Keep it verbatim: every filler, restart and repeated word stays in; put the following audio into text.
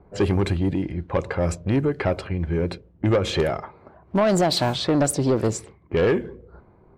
Psychemotelier.de Podcast. Liebe Katrin Wirth über Share. Moin Sascha, schön, dass du hier bist. Gell?